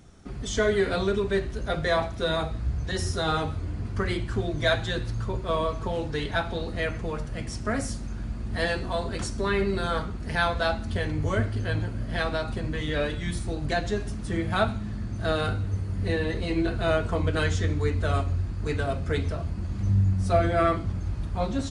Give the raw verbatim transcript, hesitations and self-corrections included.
Show you a little bit about uh, this uh, pretty cool gadget co uh, called the Apple Airport Express, and I'll explain uh, how that can work and how that can be a useful gadget to have uh, in uh, combination with uh, with a printer. So um, I'll just